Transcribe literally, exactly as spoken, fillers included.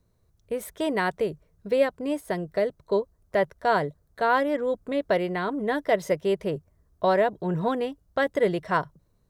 इसके नाते, वे अपने संकल्प को, तत्काल, कार्यरूप में परिनाम न कर सके थे, और अब उन्होंने, पत्र लिखा